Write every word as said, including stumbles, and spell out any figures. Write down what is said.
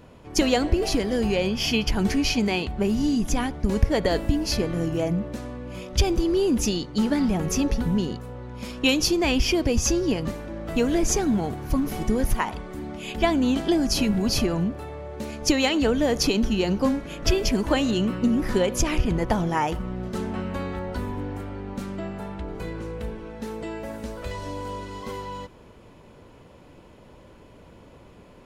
九阳冰雪乐园是长春市内唯一一家独特的冰雪乐园，占地面积一万两千平米，园区内设备新颖，游乐项目丰富多彩，让您乐趣无穷。九阳游乐全体员工真诚欢迎您和家人的到来。